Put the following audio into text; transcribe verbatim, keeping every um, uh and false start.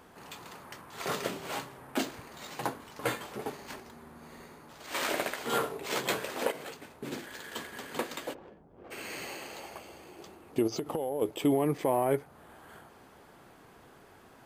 Give us a call at two one five,